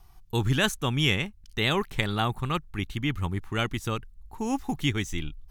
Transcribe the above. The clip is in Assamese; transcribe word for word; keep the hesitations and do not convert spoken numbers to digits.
অভিলাষ টমীয়ে তেওঁৰ খেলনাওখনত পৃথিৱী ভ্ৰমি ফুৰাৰ পিছত খুব সুখী হৈছিল।